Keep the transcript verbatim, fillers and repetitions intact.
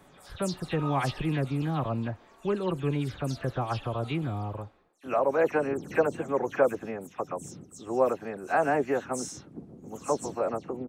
خمسة وعشرين ديناراً، والأردني خمسة عشر دينار. العربية كانت كانت تحمل ركاب اثنين فقط، زوار اثنين، الآن هاي فيها خمس، مخصصة أنا تضمن